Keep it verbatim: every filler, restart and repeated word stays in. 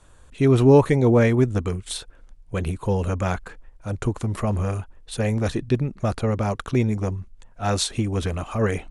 He was walking away with the boots when he called her back and took them from her, saying that it didn't matter about cleaning them, as he was in a hurry.